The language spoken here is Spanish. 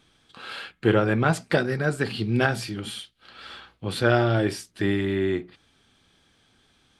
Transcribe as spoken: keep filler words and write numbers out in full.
pero además cadenas de gimnasios. O sea, este,